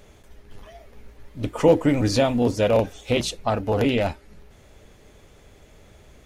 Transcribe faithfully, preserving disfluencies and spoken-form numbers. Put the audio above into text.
The crocus resembles that of H. arborea.